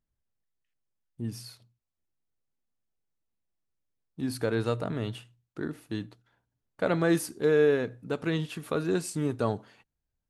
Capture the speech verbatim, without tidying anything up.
Isso. Isso, cara, exatamente. Perfeito. Cara, mas é, dá pra gente fazer assim, então.